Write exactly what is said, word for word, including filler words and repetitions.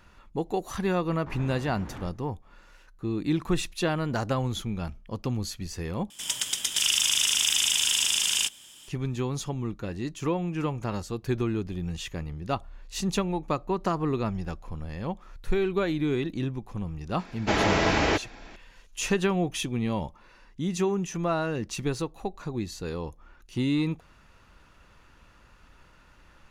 뭐 꼭 화려하거나 빛나지 않더라도 그 잃고 싶지 않은 나다운 순간 어떤 모습이세요? 기분 좋은 선물까지 주렁주렁 달아서 되돌려드리는 시간입니다. 신청곡 받고 따블로 갑니다 코너예요. 토요일과 일요일 일부 코너입니다. 인백션의 최정옥 씨군요. 이 좋은 주말 집에서 콕 하고 있어요. 긴